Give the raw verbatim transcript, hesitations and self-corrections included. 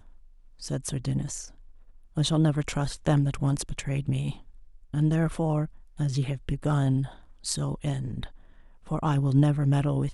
said Sir Dinas. "I shall never trust them that once betrayed me, and therefore, as ye have begun, so end, for I will never meddle with